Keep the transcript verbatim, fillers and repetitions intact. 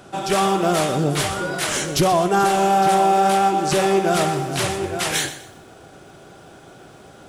جانم جانم زینب